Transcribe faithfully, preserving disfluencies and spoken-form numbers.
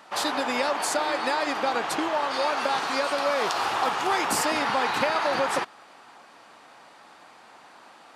To the outside, now you've got a two-on-one back the other way. A great save by Campbell with the